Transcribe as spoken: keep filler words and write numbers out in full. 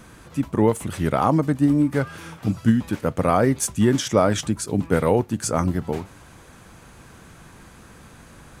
berufliche Rahmenbedingungen und bietet ein breites Dienstleistungs- und Beratungsangebot.